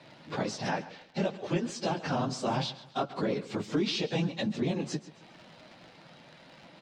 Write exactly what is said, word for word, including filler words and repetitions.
Price tag. Hit up quince.com slash upgrade for free shipping and three hundred sixty